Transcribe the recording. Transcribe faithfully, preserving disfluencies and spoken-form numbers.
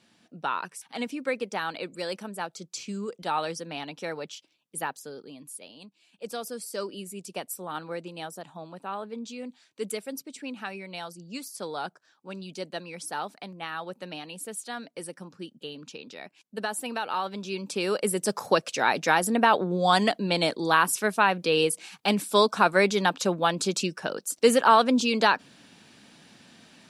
box. And if you break it down, it really comes out to two dollars a manicure, which is absolutely insane. It's also so easy to get salon-worthy nails at home with Olive and June. The difference between how your nails used to look when you did them yourself and now with the Mani system is a complete game changer. The best thing about Olive and June too is it's a quick dry. Dries in about one minute, lasts for five days, and full coverage in up to one to two coats. Visit olive and june dot com.